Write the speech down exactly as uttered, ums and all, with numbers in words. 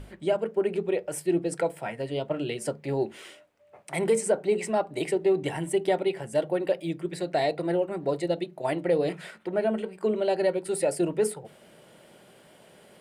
यहाँ पर पूरे के पूरे अस्सी रुपये का फ़ायदा जो यहाँ पर ले सकते हो। एंड गाइस इस एप्लीकेशन में आप देख सकते हो ध्यान से कि यहाँ पर एक हज़ार कॉइन का एक रुपीस होता है। तो मेरे वॉलेट में बहुत ज़्यादा अभी कॉइन पड़े हुए हैं, तो मेरा मतलब कि कुल मिलाकर यहाँ पर एक सौ छियासी रुपये